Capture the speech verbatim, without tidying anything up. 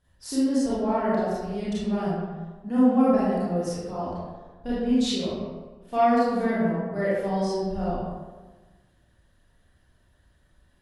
Soon as the water doth begin to run, no more Benico is it called, but Mincio, far as Governo, where it falls in Po.